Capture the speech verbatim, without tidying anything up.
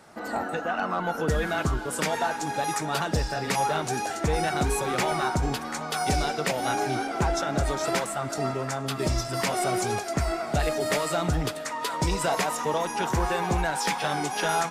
پدرم اما خدای مرد بود، واسه ما بد بود ولی تو محل بهترین آدم بود، بین همسایه ها محبوب، یه مرد واقعا خوب. هرچند نذاشته واسم پول و نمونده هیچ چیز خاص از اون، ولی خب بازم بود میزد از خوراک که خودمون از شکم میکم